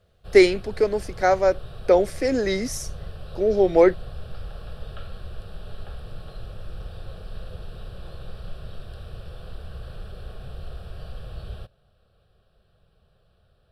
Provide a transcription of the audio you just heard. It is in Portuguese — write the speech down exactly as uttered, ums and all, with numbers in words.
tempo que eu não ficava tão feliz com o rumor.